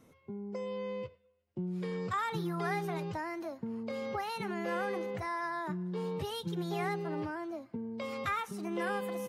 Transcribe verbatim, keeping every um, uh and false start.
All of your words are like thunder when I'm alone in the dark, picking me up when I'm under. I should've known for the